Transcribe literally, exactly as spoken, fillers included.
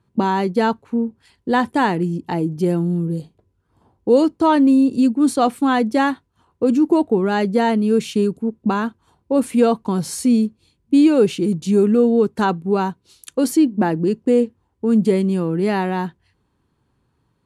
pa ajá kú látàrí àìjẹun rẹ̀. Òótọ́ ni igún sọ fún ajá, ojúkòkòrò ajá ni ó ṣe ikú pa á. Ó fi ọkàn sí bí yóò ṣe di olówó tabua, ó sì gbàgbé pé oúnjẹ ni ọ̀rẹ́ ara.